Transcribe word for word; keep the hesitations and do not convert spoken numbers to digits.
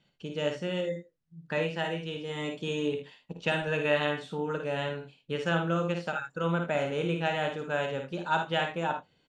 कि जैसे कई सारी चीज़ें हैं कि चंद्र ग्रहण, सूर्य ग्रहण ये सब हम लोगों के शास्त्रों में पहले ही लिखा जा चुका है, जबकि अब जाके आप